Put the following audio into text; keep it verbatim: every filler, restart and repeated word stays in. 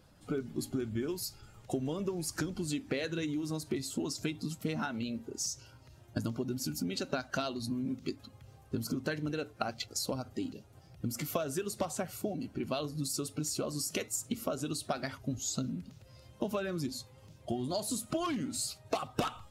os plebeus comandam os campos de pedra e usam as pessoas feitas ferramentas. Mas não podemos simplesmente atacá-los no ímpeto. Temos que lutar de maneira tática, sorrateira. Temos que fazê-los passar fome, privá-los dos seus preciosos cats e fazê-los pagar com sangue. Como faremos isso? Com os nossos punhos! Pá, pá!